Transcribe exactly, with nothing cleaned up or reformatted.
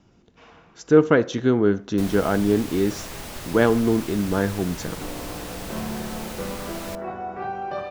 Stir Fried Chicken with Ginger Onions IS Well known in My Hometown